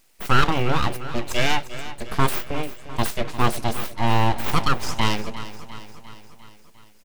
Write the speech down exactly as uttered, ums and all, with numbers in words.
fahren nur als Budget die Kosten, dass wir quasi das äh, Setup stellen.